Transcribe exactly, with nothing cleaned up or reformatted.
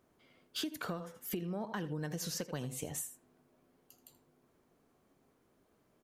Hitchcock filmó algunas de sus secuencias.